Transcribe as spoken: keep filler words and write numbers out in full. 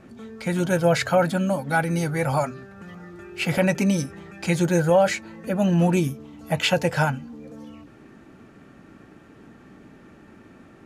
খেজুরের রস খাওয়ার জন্য গাড়ি নিয়ে বের হন। সেখানে তিনি খেজুরের রস এবং মুড়ি একসাথে খান।